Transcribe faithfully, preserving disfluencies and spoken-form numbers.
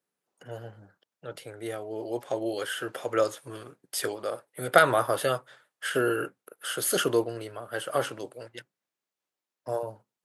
嗯，那挺厉害，我我跑步我是跑不了这么久的，因为半马好像是是四十多公里吗？还是二十多公里啊？哦。